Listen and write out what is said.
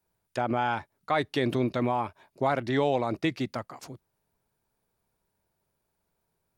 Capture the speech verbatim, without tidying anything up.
tämä kaikkien tuntema Guardiolan tiki-takafut.